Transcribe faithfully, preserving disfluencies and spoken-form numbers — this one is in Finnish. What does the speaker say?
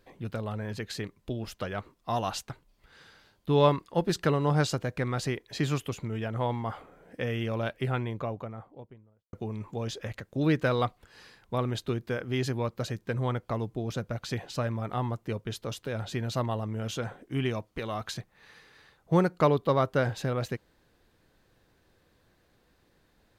Jutellaan ensiksi puusta ja alasta. Tuo opiskelun ohessa tekemäsi sisustusmyyjän homma ei ole ihan niin kaukana opinnoista kuin voisi ehkä kuvitella. Valmistuit viisi vuotta sitten huonekalupuusepäksi Saimaan ammattiopistosta ja siinä samalla myös ylioppilaaksi. Huonekalut ovat selvästi